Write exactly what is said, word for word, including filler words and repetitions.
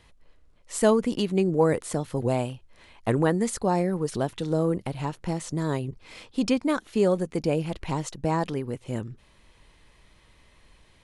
So the evening wore itself away, and when the squire was left alone at half past nine, he did not feel that the day had passed badly with him.